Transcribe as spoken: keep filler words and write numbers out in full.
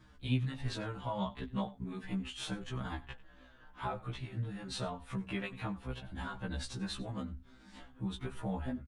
Even if his own heart did not move him so to act, how could he hinder himself from giving comfort and happiness to this woman who was before him?